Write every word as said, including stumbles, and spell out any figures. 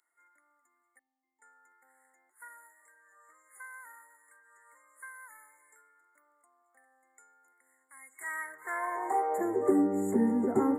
I got all the pieces of